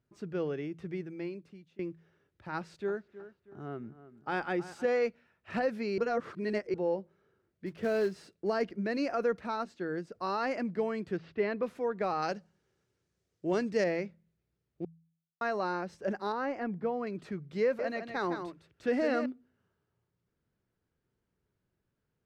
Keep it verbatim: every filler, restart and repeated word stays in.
responsibility to be the main teaching pastor. Um, I, I say heavy, but able because, like many other pastors, I am going to stand before God one day, my last, and I am going to give an account to Him